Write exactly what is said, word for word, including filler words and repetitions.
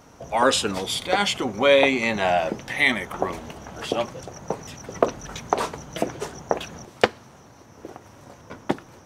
arsenal stashed away in a panic room or something.